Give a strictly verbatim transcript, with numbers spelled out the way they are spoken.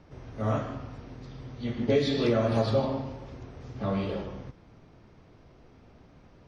All right? You basically are like, how's it going? How are you doing?